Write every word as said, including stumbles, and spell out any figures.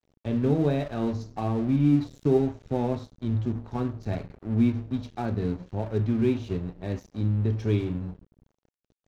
and nowhere else are we so forced into contact with each other for a duration as in the train.